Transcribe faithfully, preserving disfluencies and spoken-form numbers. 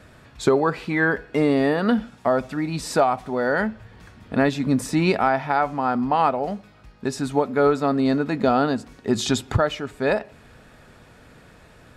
So we're here in our three D software, and as you can see, I have my model. This is what goes on the end of the gun. It's, it's just pressure fit.